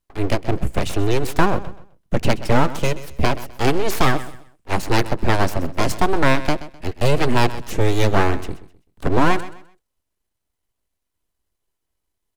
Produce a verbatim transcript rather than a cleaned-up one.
and get them professionally installed. Protect your kids, pets, and yourself, as Micropillars are the best on the market and even have a two-year warranty. For more